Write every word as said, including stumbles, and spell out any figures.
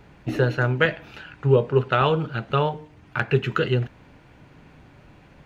bisa sampai dua puluh tahun atau ada juga yang